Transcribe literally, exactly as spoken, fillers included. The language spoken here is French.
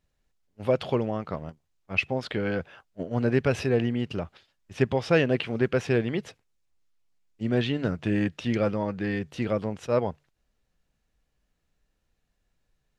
On va trop loin quand même. Enfin, je pense que on, on a dépassé la limite là. Et c'est pour ça, il y en a qui vont dépasser la limite. Imagine, des tigres à dents, des tigres à dents de sabre.